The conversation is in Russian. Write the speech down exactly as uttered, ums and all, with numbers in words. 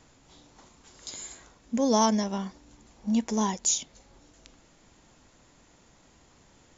буланова не плачь